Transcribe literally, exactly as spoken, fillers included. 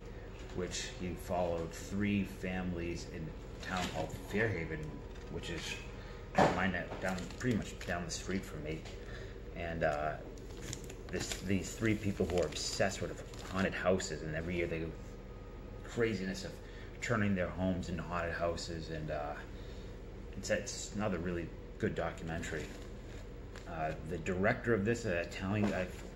which he followed three families in a town called Fairhaven, which is mine down pretty much down the street from me. And uh, this these three people who are obsessed with haunted houses, and every year they go craziness of turning their homes into haunted houses, and uh, it's, it's another really good documentary. Uh, the director of this, uh, Italian, I